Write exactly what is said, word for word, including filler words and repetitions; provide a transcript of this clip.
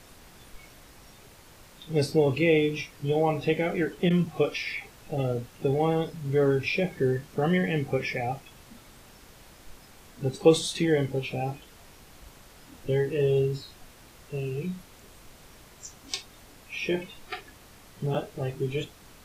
this little gauge, you'll want to take out your input, uh, the one, your shifter from your input shaft that's closest to your input shaft. There is a shift nut like we just